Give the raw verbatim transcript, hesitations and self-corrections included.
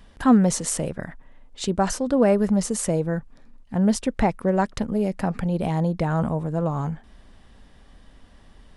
Come, Missus Savor." She bustled away with Missus Savor, and Mister Peck reluctantly accompanied Annie down over the lawn.